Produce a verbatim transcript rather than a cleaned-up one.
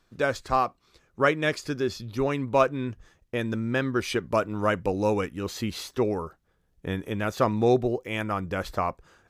desktop, right next to this join button and the membership button right below it, you'll see store. And, and that's on mobile and on desktop.